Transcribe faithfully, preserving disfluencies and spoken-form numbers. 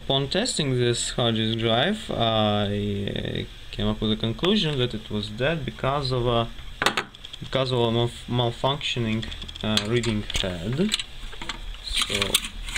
Upon testing this hard disk drive, I came up with a conclusion that it was dead because of a because of a malf malfunctioning uh, reading head. So